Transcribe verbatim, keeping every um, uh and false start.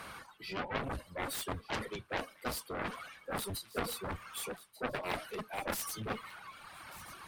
Jérôme dans ce Agrippa, Castor dans une citation sur Cobra et Aristide.